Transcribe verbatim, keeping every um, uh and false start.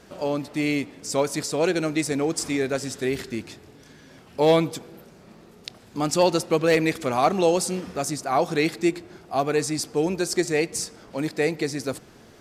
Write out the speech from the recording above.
Und die sich sorgen um diese Nutztiere, das ist richtig. Und man soll das Problem nicht verharmlosen, das ist auch richtig, aber es ist Bundesgesetz und ich denke, es ist auf